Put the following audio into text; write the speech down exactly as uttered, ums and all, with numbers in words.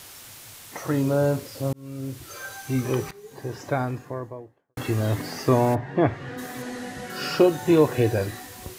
three minutes and leave it to stand for about thirty minutes, so yeah, should be okay then.